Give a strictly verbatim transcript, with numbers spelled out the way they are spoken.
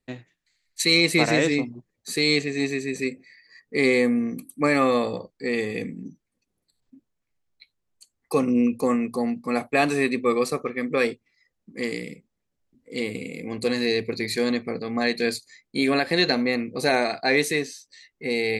eh, Sí, sí, para sí, eso, sí. ¿no? Sí, sí, sí, sí, sí, sí. Em, bueno, em, con, con, con, con las plantas y ese tipo de cosas, por ejemplo, hay eh, eh, montones de protecciones para tomar y todo eso. Y con la gente también. O sea, a veces.